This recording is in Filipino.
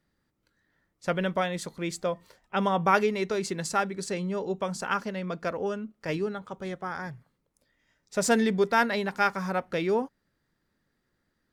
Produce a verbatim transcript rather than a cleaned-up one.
Sabi ng Panginoong Jesucristo, ang mga bagay na ito ay sinasabi ko sa inyo upang sa akin ay magkaroon kayo ng kapayapaan. Sa sanlibutan ay nakakaharap kayo